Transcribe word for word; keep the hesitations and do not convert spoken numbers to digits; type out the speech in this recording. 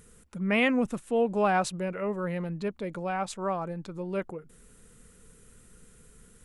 The man with the full glass bent over him and dipped a glass rod into the liquid.